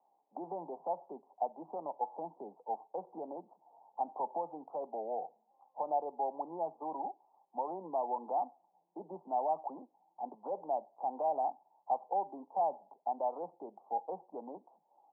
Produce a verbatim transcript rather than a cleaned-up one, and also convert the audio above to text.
giving the suspects additional offenses of espionage and proposing tribal war. Honorable Munia Zuru, Maureen Mawonga, Edith Nawakwi, and Bredna Changala have all been charged and arrested for espionage,